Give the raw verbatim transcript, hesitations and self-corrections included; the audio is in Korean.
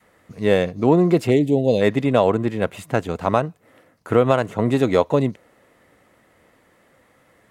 예. 노는 게 제일 좋은 건 애들이나 어른들이나 비슷하죠. 다만 그럴 만한 경제적 여건이